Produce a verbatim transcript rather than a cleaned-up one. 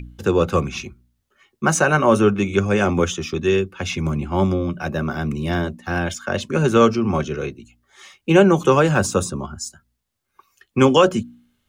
ارتباطا میشیم. مثلا آزردگی های انباشته شده، پشیمانی هامون، عدم امنیت، ترس، خشم یا هزار جور ماجرای دیگه. اینا نقطه های حساس ما هستن. نقاطی